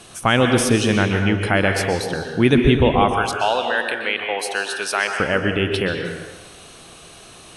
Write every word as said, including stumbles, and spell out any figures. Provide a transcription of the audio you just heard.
Final decision on your new Kydex holster. We the People offers all American-made holsters designed for everyday carry.